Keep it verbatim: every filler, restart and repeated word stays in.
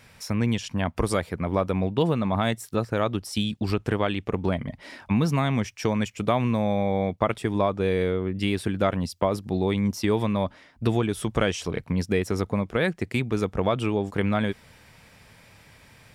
Це нинішня прозахідна влада Молдови намагається дати раду цій уже тривалій проблемі. Ми знаємо, що нещодавно партію влади «Дія Солідарність ПАС» було ініційовано доволі суперечливий, як мені здається, законопроект, який би запроваджував кримінальну